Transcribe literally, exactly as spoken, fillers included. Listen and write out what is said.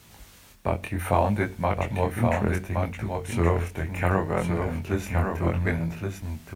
But he found it much more interesting to observe the caravan and listen to the wind.